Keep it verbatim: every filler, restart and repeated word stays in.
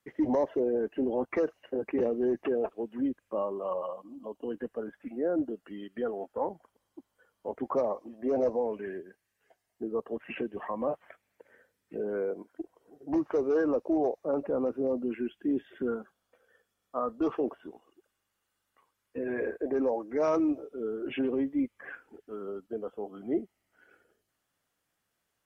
Effectivement, c'est une requête qui avait été introduite par la, l'autorité palestinienne depuis bien longtemps, en tout cas bien avant les, les atrocités du Hamas. Euh, vous le savez, la Cour internationale de justice euh, a deux fonctions. Et, elle est l'organe euh, juridique euh, des Nations Unies,